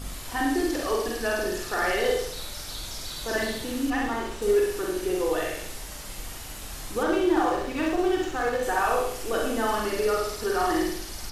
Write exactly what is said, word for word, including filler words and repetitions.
Tempted to open it up and try it, but I'm thinking I might save it for the giveaway. Let me know, if you guys want me to try this out, let me know and maybe I'll just put it on in